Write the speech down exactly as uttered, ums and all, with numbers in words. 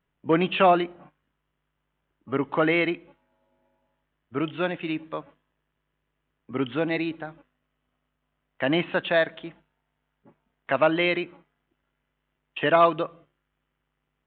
Boniccioli, Bruccoleri, Bruzzone Filippo, Bruzzone Rita, Canessa Cerchi, Cavalleri, Ceraudo,